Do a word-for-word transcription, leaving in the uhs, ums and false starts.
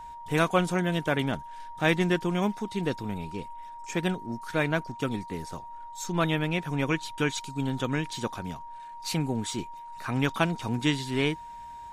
백악관 설명에 따르면 바이든 대통령은 푸틴 대통령에게 최근 우크라이나 국경 일대에서 수만여 명의 병력을 집결시키고 있는 점을 지적하며 침공 시 강력한 경제 지지에